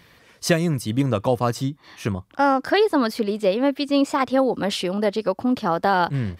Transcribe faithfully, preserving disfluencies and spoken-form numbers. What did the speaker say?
相应疾病的高发期是吗？呃，可以这么去理解，因为毕竟夏天我们使用的这个空调的